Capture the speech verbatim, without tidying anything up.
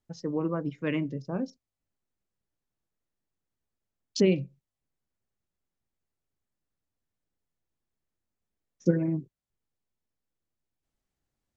se vuelva diferente, ¿sabes? Sí, sí,